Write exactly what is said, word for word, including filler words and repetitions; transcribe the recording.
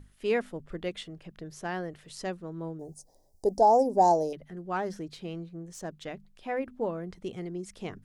fearful prediction kept him silent for several moments, but Dolly rallied and, wisely changing the subject, carried war into the enemy's camp